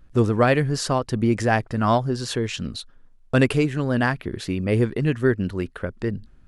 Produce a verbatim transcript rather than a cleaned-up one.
Though the writer has sought to be exact in all his assertions, an occasional inaccuracy may have inadvertently crept in.